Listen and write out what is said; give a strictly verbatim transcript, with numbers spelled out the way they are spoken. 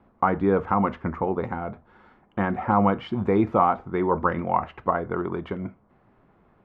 idea of how much control they had and how much they thought they were brainwashed by the religion.